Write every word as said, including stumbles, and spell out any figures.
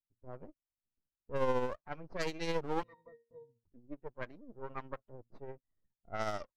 হবে। তো আমি চাইলে রো নাম্বার দিতে পারি। রো নাম্বারটা হচ্ছে